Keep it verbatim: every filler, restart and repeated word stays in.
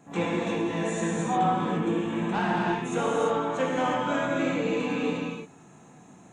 Happiness and harmony, my soul to